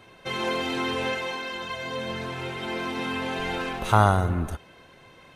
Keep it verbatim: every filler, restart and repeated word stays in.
پند